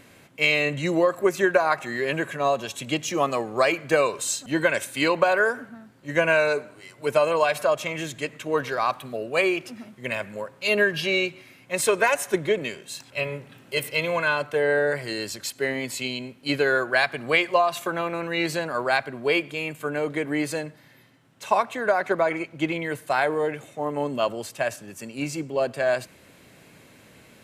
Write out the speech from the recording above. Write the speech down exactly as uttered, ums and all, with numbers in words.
and you work with your doctor, your endocrinologist, to get you on the right dose, you're gonna feel better. Mm-hmm. You're gonna, with other lifestyle changes, get towards your optimal weight. Mm-hmm. You're gonna have more energy. And so that's the good news. And if anyone out there is experiencing either rapid weight loss for no known reason or rapid weight gain for no good reason, talk to your doctor about getting your thyroid hormone levels tested. It's an easy blood test.